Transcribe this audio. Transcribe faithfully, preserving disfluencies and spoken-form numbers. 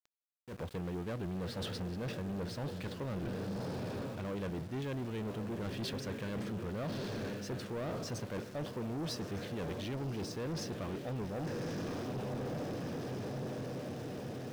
Il a porté le maillot vert de mille neuf cent soixante-dix-neuf à mille neuf cent quatre-vingt-deux. Alors il avait déjà livré une autobiographie sur sa carrière de footballeur. Cette fois, ça s'appelle Entre nous, c'est écrit avec Jérôme Gessel, c'est paru en novembre.